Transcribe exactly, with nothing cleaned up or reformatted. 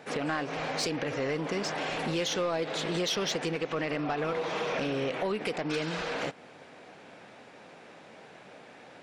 sin precedentes, y eso, ha hecho, y eso se tiene que poner en valor eh, hoy, que también